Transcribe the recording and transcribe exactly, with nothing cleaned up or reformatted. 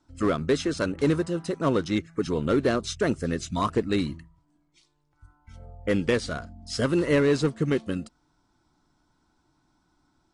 through ambitious and innovative technology which will no doubt strengthen its market lead. Endesa, seven areas of commitment.